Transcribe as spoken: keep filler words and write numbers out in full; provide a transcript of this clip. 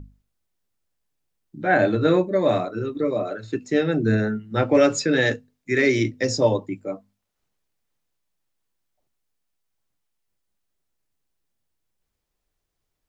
Bello, devo provare, devo provare. Effettivamente è una colazione direi esotica.